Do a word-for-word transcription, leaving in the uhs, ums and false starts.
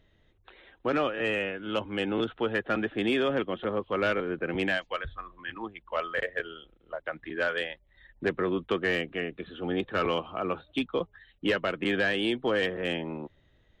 Bueno, eh, los menús pues están definidos, el Consejo Escolar determina cuáles son los menús y cuál es el, la cantidad de, de producto que, que, que se suministra a los, a los chicos, y a partir de ahí pues en